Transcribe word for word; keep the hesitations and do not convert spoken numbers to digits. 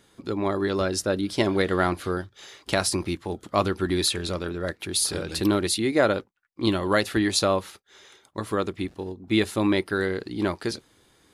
the more I realized that you can't wait around for casting people, other producers, other directors to, to notice you. You got to, you know, write for yourself or for other people, be a filmmaker, you know, because